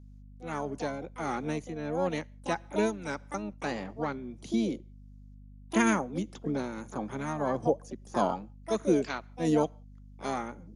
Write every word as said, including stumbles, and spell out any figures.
เราจะอ่าในซีนาริโอเนี้ยจะเริ่มนับตั้งแต่วันที่เก้ามิถุนายนสองพันห้าร้อยหกสิบสองก็คือนายกอ่า